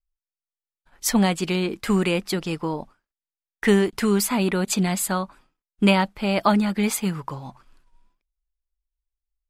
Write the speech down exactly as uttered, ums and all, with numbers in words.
송아지를 둘에 쪼개고 그 두 사이로 지나서 내 앞에 언약을 세우고